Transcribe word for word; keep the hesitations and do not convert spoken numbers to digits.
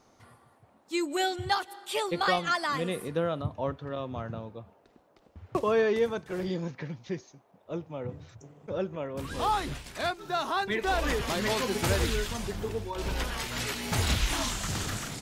You will not kill my allies. मैंने इधर आना और थोड़ा मारना होगा. ओए ये मत करो ये मत करो please. अल्ट मारो अल्ट मारो अल्ट मारो. I am the hunter. My ult is ready. Bittu को बॉल बना.